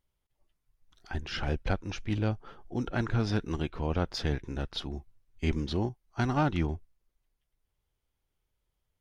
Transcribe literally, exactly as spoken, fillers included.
Ein Schallplattenspieler und ein Kassettenrekorder zählten dazu, ebenso ein Radio.